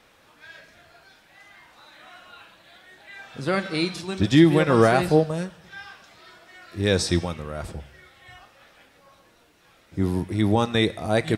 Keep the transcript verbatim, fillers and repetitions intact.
Is there an age limit? Did you win a raffle, man? Yes, he won the raffle. He he won the I Could